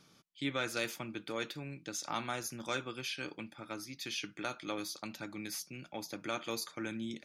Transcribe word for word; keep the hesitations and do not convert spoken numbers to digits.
Hierbei sei von Bedeutung, dass Ameisen räuberische und parasitische Blattlaus-Antagonisten aus der Blattlaus-Kolonie